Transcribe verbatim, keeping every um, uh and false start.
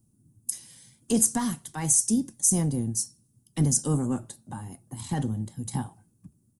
It's backed by steep sand dunes and is overlooked by the Headland Hotel.